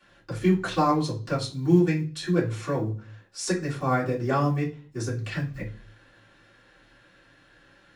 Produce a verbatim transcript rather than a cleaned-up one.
A few clouds of dust moving to and fro signify that the army is encamping.